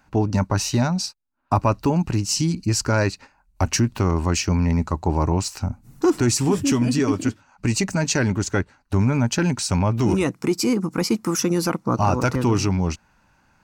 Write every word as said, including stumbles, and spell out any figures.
полдня пасьянс, а потом прийти и сказать, а что это вообще у меня никакого роста? То есть вот в чем дело. Прийти к начальнику и сказать, да у меня начальник самодур. Нет, прийти и попросить повышения зарплаты. А, вот так тоже можно.